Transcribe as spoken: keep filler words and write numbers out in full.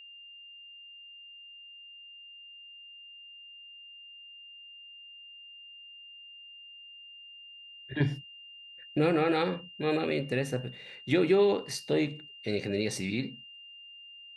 No, no, no, no, no me interesa. Yo, yo estoy en ingeniería civil